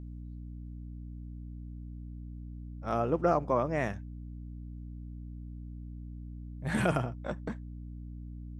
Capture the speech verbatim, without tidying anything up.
Ờ, lúc đó ông còn ở Nga.